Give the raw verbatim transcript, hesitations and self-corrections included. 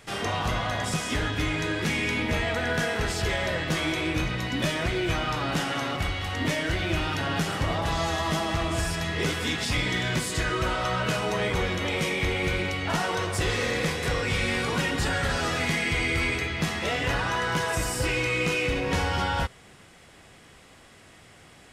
Your beauty never ever scared me, Mariana, Mariana Cross. If you choose to run away with me, I will tickle you internally, and I see